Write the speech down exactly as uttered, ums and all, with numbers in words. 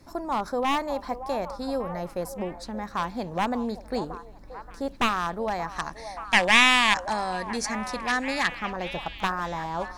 คุณหมอคือว่าในแพ็กเกจที่อยู่ใน Facebook ใช่ไหมคะเห็นว่ามันมีกรีดที่ตาด้วยอะค่ะแต่ว่าเอ่อดิฉันคิดว่าไม่อยากทำอะไรเกี่ยวกับตาแล้ว